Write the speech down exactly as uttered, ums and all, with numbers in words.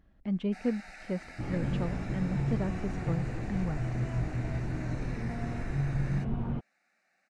And Jacob kissed Rachel and lifted up his voice and wept.